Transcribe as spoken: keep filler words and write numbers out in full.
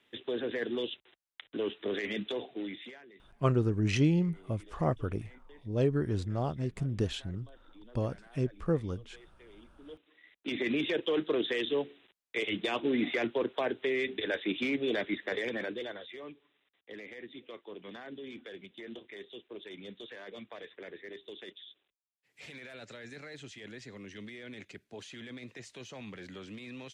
después hacer los, los procedimientos judiciales. Under the regime of property, labor is not a condition, but a privilege. Y se inicia todo el proceso eh, ya judicial por parte de la SIGIN y la Fiscalía General de la Nación, el Ejército acordonando y permitiendo que estos procedimientos se hagan para esclarecer estos hechos. General, a través de redes sociales se conoció un video en el que posiblemente estos hombres, los mismos